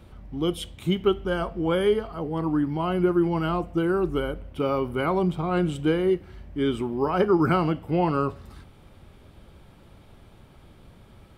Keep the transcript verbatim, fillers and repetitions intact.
Let's keep it that way. I want to remind everyone out there that uh, Valentine's Day is right around the corner.